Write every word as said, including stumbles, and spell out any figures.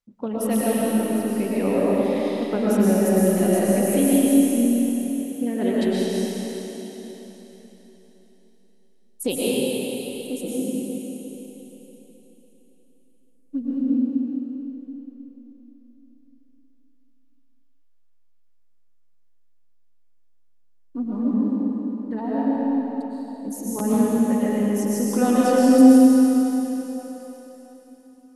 conocerte lo que yo he conocido desde mi casa, que sí, la derecha. Sí, sí, sí, sí. Ujú. Ujú. Claro, es igual, es un clon, es un